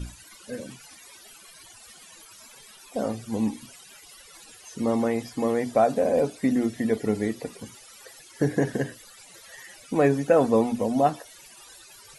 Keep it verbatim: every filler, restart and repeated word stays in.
É. Não, mam- se mamãe, se mamãe paga, o filho, o filho aproveita, pô. Mas então, vamos, vamos marcar.